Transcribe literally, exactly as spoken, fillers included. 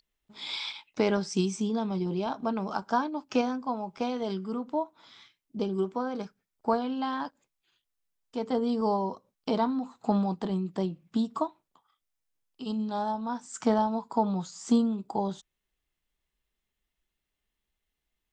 Pero sí, sí, la mayoría, bueno, acá nos quedan como que del grupo, del grupo de la escuela, ¿qué te digo? Éramos como treinta y pico y nada más quedamos como cinco.